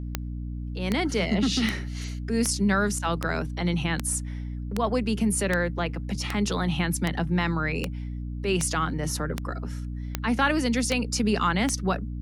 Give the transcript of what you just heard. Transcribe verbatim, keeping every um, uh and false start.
in a dish, boost nerve cell growth and enhance what would be considered like a potential enhancement of memory based on this sort of growth. I thought it was interesting, to be honest, what